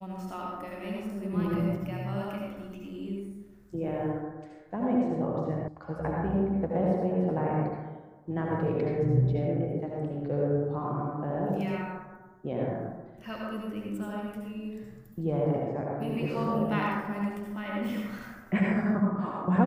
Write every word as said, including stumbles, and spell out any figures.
want to start going, so we might go together, get P Ts. Yeah, that makes a lot of sense, because I think the best way to like navigate going to the gym is definitely go partner first. Yeah. Yeah. Help with anxiety. Yeah, exactly. Maybe hold back if I need to fight anyone. Wow.